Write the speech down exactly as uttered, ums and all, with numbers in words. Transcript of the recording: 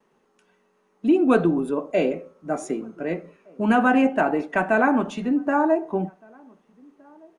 Lingua d'uso è, da sempre, una varietà del catalano occidentale con